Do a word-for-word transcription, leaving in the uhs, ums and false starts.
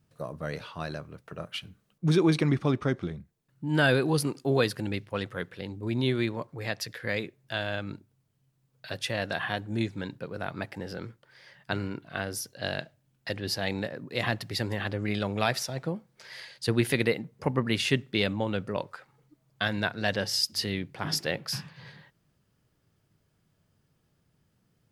got a very high level of production. Was it always going to be polypropylene? No, it wasn't always going to be polypropylene. But we knew we we had to create um, a chair that had movement but without mechanism. And as uh, Ed was saying, it had to be something that had a really long life cycle. So we figured it probably should be a monoblock, and that led us to plastics.